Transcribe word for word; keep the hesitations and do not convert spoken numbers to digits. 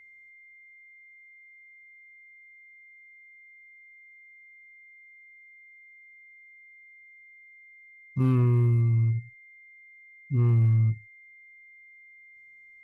うーん、うーん。